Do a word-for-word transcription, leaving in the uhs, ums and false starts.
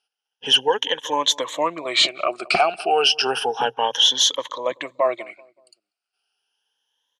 His work influenced the formulation of the Calmfors-Driffill hypothesis of collective bargaining.